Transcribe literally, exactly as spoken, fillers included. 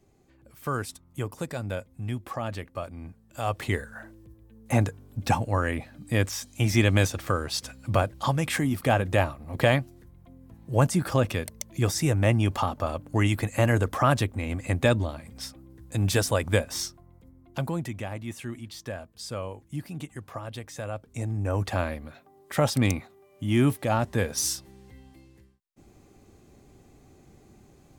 First, you'll click on the New Project button up here. And don't worry, it's easy to miss at first, but I'll make sure you've got it down, okay? Once you click it, you'll see a menu pop up where you can enter the project name and deadlines, and just like this. I'm going to guide you through each step so you can get your project set up in no time. Trust me, you've got this.